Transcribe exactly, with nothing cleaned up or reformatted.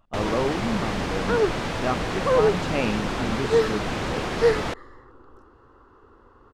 Alone among them, Doctor Fontaine understood.